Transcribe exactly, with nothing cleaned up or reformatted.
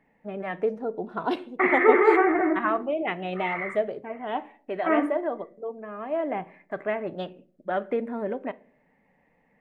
Ngày nào team Thư cũng hỏi à, không biết là ngày nào mình sẽ bị thay thế. Thì thật ra sếp Thư vẫn luôn nói là thật ra thì ngày ở team Thư lúc nào